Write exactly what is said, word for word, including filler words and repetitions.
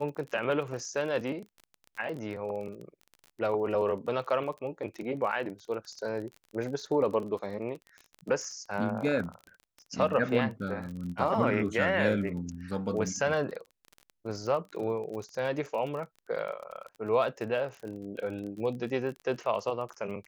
ممكن تعمله في السنة دي عادي. هو لو لو ربنا كرمك ممكن تجيبه عادي بسهولة في السنة دي، مش بسهولة برضو فاهمني، بس يتجاب هتصرف يتجاب يعني وانت فاهم. وانت اه حر وشغال يتجاب ومظبط دنيتك. والسنة دي بالظبط، و- والسنة دي في عمرك، آه، في الوقت ده، في ال- المدة دي تد- تدفع قصادها أكتر من